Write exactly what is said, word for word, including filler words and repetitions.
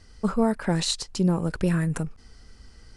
People who are crushed do not look behind them.